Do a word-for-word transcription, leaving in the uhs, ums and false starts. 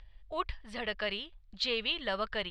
उठ झडकरी जेवी लवकरी।